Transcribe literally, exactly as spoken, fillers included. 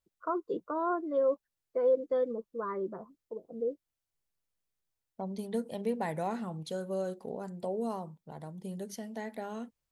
con chỉ có nêu cho em tên một vài bài hát của bạn đi. Đông Thiên Đức, em biết bài Đóa Hồng Chơi Vơi của anh Tú không? Là Đông Thiên Đức sáng tác đó.